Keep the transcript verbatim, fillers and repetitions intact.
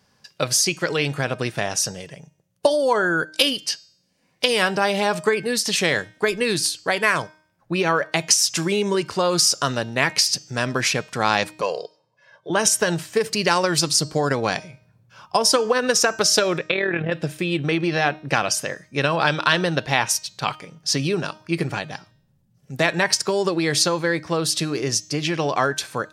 of secretly incredibly fascinating. Four, eight. And I have great news to share. Great news right now. We are extremely close on the next membership drive goal. Less than fifty dollars of support away. Also, when this episode aired and hit the feed, maybe that got us there. You know, I'm I'm in the past talking, so you know, you can find out. That next goal that we are so very close to is digital art for